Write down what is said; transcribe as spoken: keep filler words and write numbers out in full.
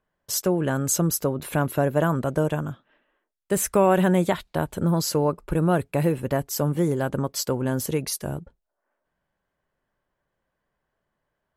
stolen som stod framför verandadörrarna. Det skar henne i hjärtat när hon såg på det mörka huvudet som vilade mot stolens ryggstöd.